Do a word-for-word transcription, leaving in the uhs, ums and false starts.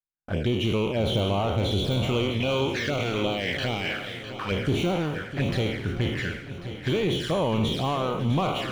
A digital S L R has essentially no shutter lag time. Lift the shutter and take the picture. Today's phones are much